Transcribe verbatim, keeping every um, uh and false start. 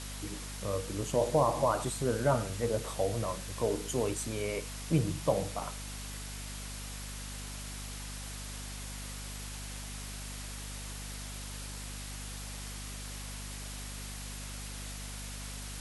呃，比如说画画，就是让你这个头脑能够做一些运动吧。